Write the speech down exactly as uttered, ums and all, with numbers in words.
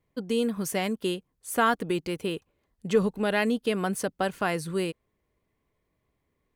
الدین حسین کے سات بیٹے تھے جو حکمرانی کے منصب پر فائز ہوئے ۔